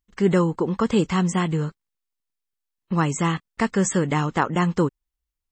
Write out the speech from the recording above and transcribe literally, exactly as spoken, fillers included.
cứ đâu cũng có thể tham gia được. Ngoài ra, các cơ sở đào tạo đang tổ